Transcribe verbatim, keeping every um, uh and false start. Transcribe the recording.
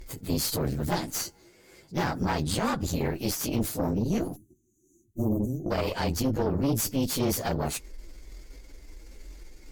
th- these sort of events. Now, my job here is to inform you. In a way, I do go read speeches, I watch